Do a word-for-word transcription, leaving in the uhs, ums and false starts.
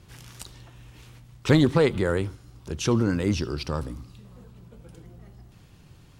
Clean your plate, Gary. The children in Asia are starving.